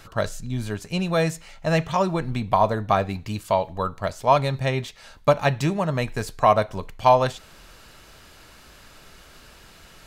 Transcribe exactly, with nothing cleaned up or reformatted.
WordPress users anyways, and they probably wouldn't be bothered by the default WordPress login page, but I do want to make this product look polished.